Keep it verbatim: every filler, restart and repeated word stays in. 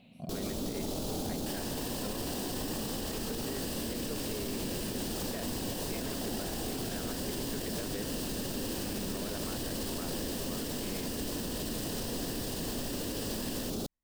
obviamente hay tránsito, entonces siento que, o sea, tienen que para mí nada más que dicho que tal vez no la más adecuada, porque